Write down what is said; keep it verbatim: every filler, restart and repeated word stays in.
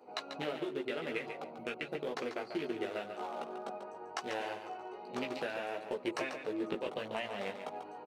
Ini lagu udah jalan ya guys, berarti satu aplikasi udah jalan. Ya ini bisa Spotify atau YouTube atau yang lain lah ya.